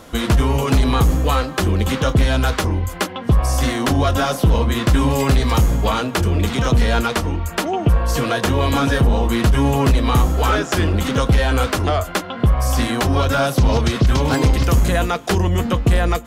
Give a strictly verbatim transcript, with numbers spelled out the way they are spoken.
We do ni ma one two nikitokea na crew. Si huwa that's what we do ni ma one two nikitokea na crew. Si unajua manze what we do ni ma one two nikitokea na crew. Si huwa that's what we do. Na nikitokea na kuru mi utokea na